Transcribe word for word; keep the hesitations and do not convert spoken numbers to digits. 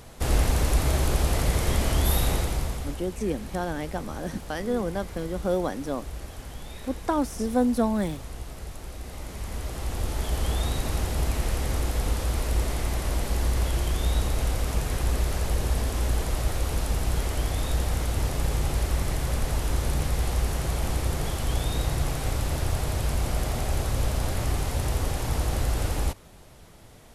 我觉得自己很漂亮，还干嘛的？反正就是我那朋友就喝完之后，不到十分钟哎、欸，